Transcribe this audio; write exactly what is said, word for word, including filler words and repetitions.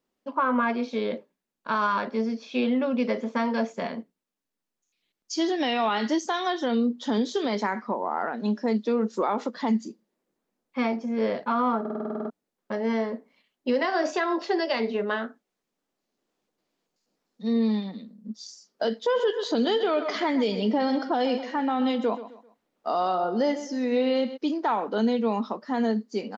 计划吗？就是啊、呃，就是去陆地的这三个省。其实没有啊，这三个省城市没啥可玩的，你可以就是主要是看景。看就是哦，反正有那种乡村的感觉吗？嗯，呃，就是纯粹就是看景，你可能可以看到那种。呃，类似于冰岛的那种好看的景